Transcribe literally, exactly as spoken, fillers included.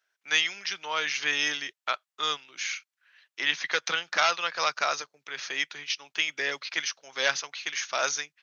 Nenhum de nós vê ele há anos. Ele fica trancado naquela casa com o prefeito, a gente não tem ideia o que, que eles conversam, o que, que eles fazem.